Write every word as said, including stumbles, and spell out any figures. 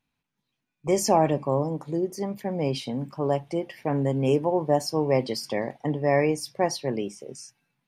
This article includes information collected from the Naval Vessel Register and various press releases.